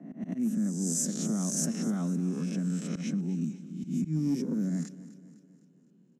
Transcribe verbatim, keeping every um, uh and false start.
any kind of rule, sexual, sexuality or gender expression will be huge over the next